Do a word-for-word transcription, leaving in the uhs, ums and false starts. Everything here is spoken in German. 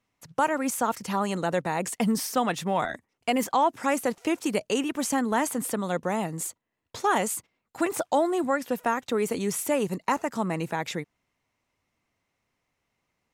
buttery soft Italian leather bags, and so much more. And is all priced at fifty to eighty percent less than similar brands. Plus, Quince only works with factories that use safe and ethical manufacturing.